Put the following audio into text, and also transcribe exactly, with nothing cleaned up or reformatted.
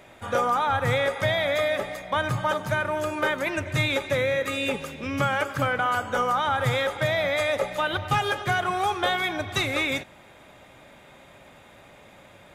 द्वारे पे पल पल करूं मैं विनती तेरी, मैं खड़ा द्वारे पे पल पल करूं मैं विनती।